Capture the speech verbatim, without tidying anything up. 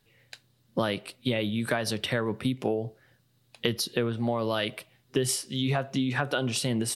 like, yeah, you guys are terrible people. It's it was more like this. You have to you have to understand this